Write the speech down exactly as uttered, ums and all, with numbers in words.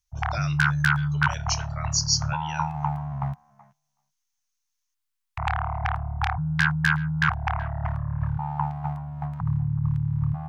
importante il commercio transahariano.